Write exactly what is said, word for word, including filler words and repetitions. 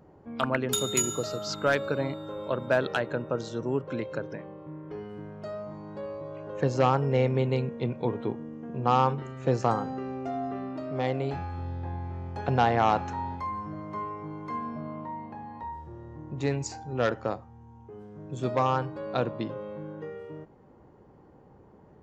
अमल info TV को subscribe करें और बेल आइकन पर ज़रूर क्लिक कर दें। Faizan name meaning in Urdu. नाम फैज़ान, मैनी अनायात, जिन्स लड़का, ज़ुबान अरबी।